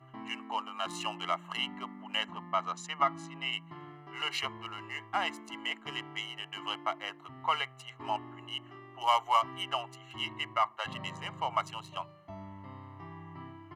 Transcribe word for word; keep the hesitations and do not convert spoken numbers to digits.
d'une condamnation de l'Afrique pour n'être pas assez vaccinés. Le chef de l'ONU a estimé que les pays ne devraient pas être collectivement punis pour avoir identifié et partagé des informations scientifiques.